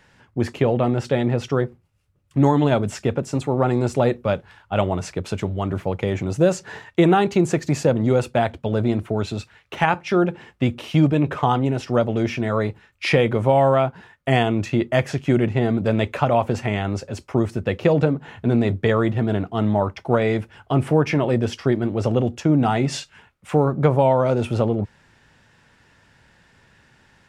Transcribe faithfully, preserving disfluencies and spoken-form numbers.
was killed on this day in history. Normally I would skip it since we're running this late, but I don't want to skip such a wonderful occasion as this. In nineteen sixty-seven, U S-backed Bolivian forces captured the Cuban communist revolutionary Che Guevara, and he executed him. Then they cut off his hands as proof that they killed him, and then they buried him in an unmarked grave. Unfortunately, this treatment was a little too nice for Guevara. This was a little